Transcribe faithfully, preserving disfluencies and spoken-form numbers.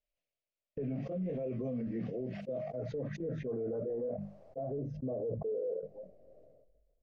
C'est le premier album du groupe à sortir sur le label Charisma Records.